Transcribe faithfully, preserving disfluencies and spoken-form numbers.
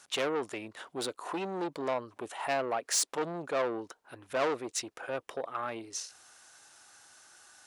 Geraldine was a queenly blonde with hair like spun gold and velvety purple eyes.